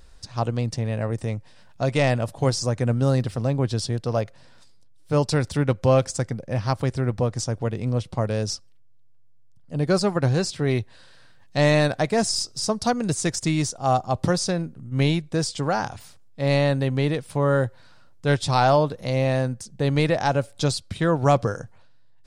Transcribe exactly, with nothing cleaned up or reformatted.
how to maintain it and everything. Again, of course, it's like in a million different languages, so you have to like filter through the books. Like halfway through the book, it's like where the English part is, and it goes over the history. And I guess sometime in the sixties, uh, a person made this giraffe, and they made it for their child, and they made it out of just pure rubber.